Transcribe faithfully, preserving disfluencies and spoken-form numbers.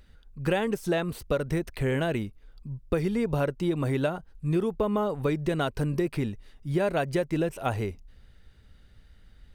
Grand slam स्पर्धेत खेळणारी पहिली भारतीय महिला निरुपमा वैद्यनाथन देखील या राज्यातीलच आहे.